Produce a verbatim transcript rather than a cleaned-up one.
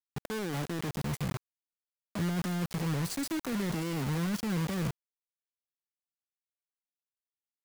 얘기를 드리세요. 엄마가 지금 뭐 수술거리를 운영하시는데